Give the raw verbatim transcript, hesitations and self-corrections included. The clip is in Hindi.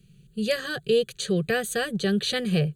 यह एक छोटा सा जंक्शन है।